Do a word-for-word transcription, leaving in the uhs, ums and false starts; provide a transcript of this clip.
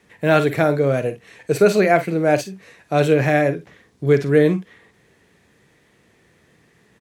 and Aja can't go at it. Especially after the match Aja had with Rin.